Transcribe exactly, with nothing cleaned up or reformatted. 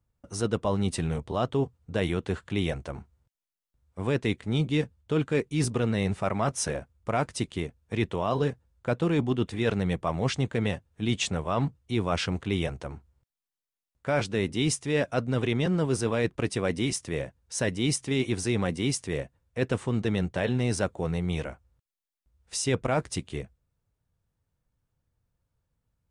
за дополнительную плату дает их клиентам. В этой книге только избранная информация, практики, ритуалы, которые будут верными помощниками лично вам и вашим клиентам. Каждое действие одновременно вызывает противодействие, содействие и взаимодействие – это фундаментальные законы мира. Все практики,